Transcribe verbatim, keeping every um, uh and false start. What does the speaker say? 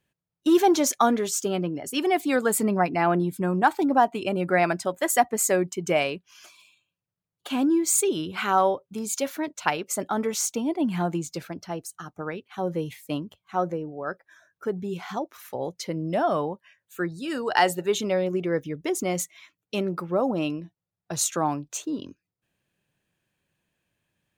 even just understanding this, even if you're listening right now and you've known nothing about the Enneagram until this episode today, can you see how these different types and understanding how these different types operate, how they think, how they work, could be helpful to know for you as the visionary leader of your business in growing a strong team?